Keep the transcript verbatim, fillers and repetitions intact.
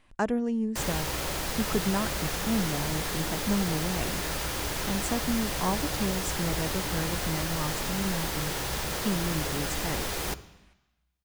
utterly used up, he could not retain them if he had known the way, and suddenly all the tales he had ever heard of men lost in the mountain came into his head.